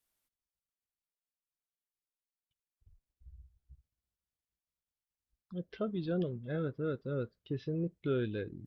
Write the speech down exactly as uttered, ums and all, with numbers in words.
E, tabii canım. Evet, evet, evet. Kesinlikle öyle.